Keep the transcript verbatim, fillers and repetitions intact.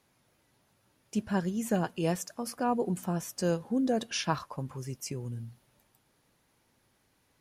Die Pariser Erstausgabe umfasste hundert Schachkompositionen.